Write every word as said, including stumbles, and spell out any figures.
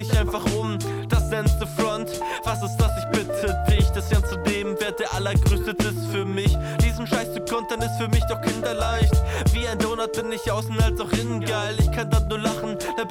ich einfach um, das nennt the Front. Was ist das, ich bitte dich, das ganze Leben wird der allergrößte Diss für mich. Diesen Scheiß zu kontern ist für mich doch kinderleicht. Wie ein Donut bin ich außen als auch innen geil. Ich kann dann nur lachen,